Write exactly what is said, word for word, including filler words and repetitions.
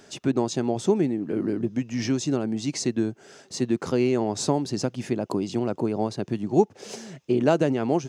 petit peu d'anciens morceaux, mais le, le, le but du jeu aussi dans la musique, c'est de, c'est de créer ensemble, c'est ça qui fait la cohésion, la cohérence un peu du groupe. Et là, dernièrement, je